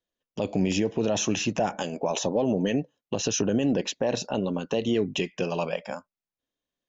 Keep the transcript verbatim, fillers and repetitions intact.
La Comissió podrà sol·licitar en qualsevol moment l'assessorament d'experts en la matèria objecte de la beca.